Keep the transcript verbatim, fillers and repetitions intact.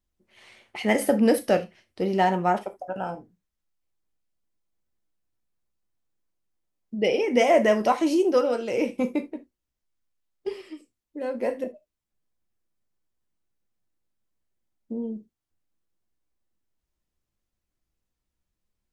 احنا لسه بنفطر تقولي لا انا ما بعرفش افطر انا. ده ايه ده ده متوحشين دول ولا ايه؟ لا بجد. مم.